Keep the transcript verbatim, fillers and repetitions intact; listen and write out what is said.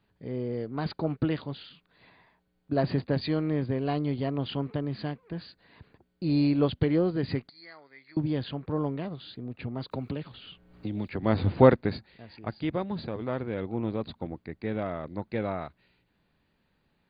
eh, más complejos, las estaciones del año ya no son tan exactas y los periodos de sequía o de lluvia son prolongados y mucho más complejos. Y mucho más fuertes. Aquí vamos a hablar de algunos datos como que queda no queda